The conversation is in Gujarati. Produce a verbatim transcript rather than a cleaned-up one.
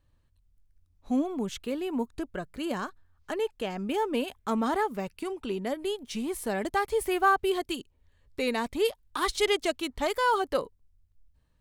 હું મુશ્કેલી મુક્ત પ્રક્રિયા અને કેમ્બિયમે અમારા વેક્યૂમ ક્લીનરની જે સરળતાથી સેવા આપી હતી, તેનાથી આશ્ચર્યચકિત થઈ ગયો હતો.